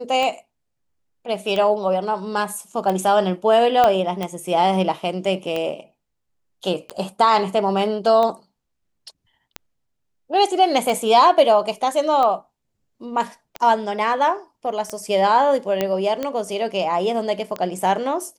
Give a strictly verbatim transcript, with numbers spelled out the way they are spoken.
Realmente prefiero un gobierno más focalizado en el pueblo y en las necesidades de la gente que, que está en este momento, no voy a decir en necesidad, pero que está siendo más abandonada por la sociedad y por el gobierno. Considero que ahí es donde hay que focalizarnos.